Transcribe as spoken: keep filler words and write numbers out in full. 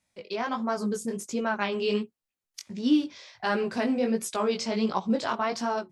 eher noch mal so ein bisschen ins Thema reingehen. Wie ähm, können wir mit Storytelling auch Mitarbeiter